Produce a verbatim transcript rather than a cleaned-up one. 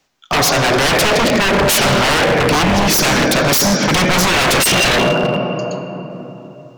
Aus seiner Lehrtätigkeit und Pfarrei ergeben sich seine Interessen für den asiatischen Raum.